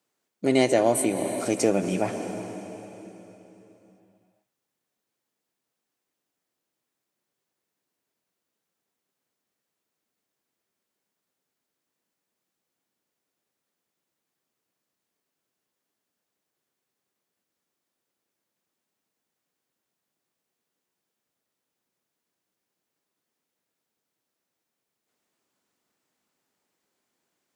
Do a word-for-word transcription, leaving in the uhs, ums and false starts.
ไม่แน่ใจว่าฟิลเคยเจอแบบนี้ปะ